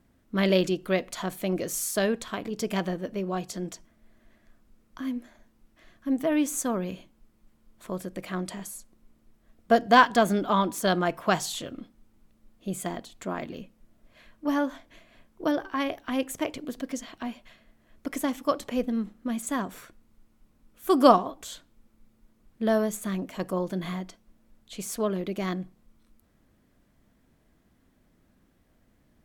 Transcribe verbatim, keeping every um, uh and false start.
My lady gripped her fingers so tightly together that they whitened. I'm... I'm very sorry, faltered the Countess. But that doesn't answer my question, he said dryly. Well, well, I, I expect it was because I... because I forgot to pay them myself. Forgot? Lower sank her golden head. She swallowed again.